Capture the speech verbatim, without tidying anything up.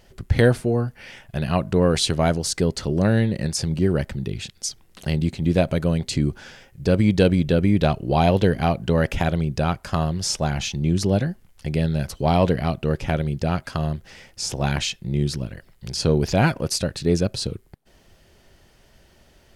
prepare for, an outdoor survival skill to learn, and some gear recommendations. And you can do that by going to www.wilderoutdooracademy.com slash newsletter. Again, that's wilderoutdooracademy.com slash newsletter. And so with that, let's start today's episode.